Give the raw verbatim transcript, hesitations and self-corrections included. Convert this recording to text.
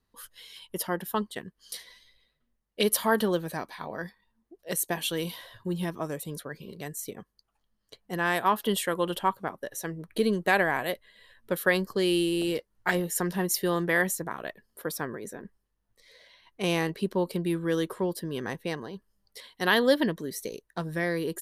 It's hard to function. It's hard to live without power, especially when you have other things working against you. And I often struggle to talk about this. I'm getting better at it, but frankly, I sometimes feel embarrassed about it for some reason. And people can be really cruel to me and my family. And I live in a blue state, a very